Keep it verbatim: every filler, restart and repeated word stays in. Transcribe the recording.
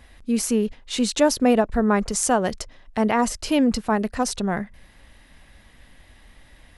You see, she's just made up her mind to sell it, and asked him to find a customer.